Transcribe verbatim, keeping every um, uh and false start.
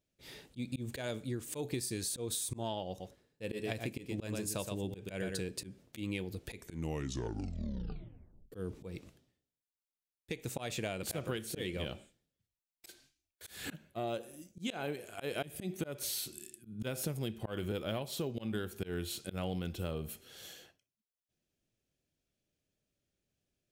you, you've got, your focus is so small that it, I think it, it lends itself a little bit better to, to being able to pick the noise out of the room. Or wait, pick the fly shit out of the pepper. There you go. Yeah. Uh, yeah, I, I think that's that's definitely part of it. I also wonder if there's an element of